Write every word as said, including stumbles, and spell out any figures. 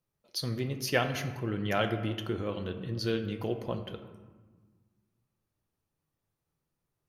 Zum venezianischen Kolonialgebiet gehörenden Insel Negroponte.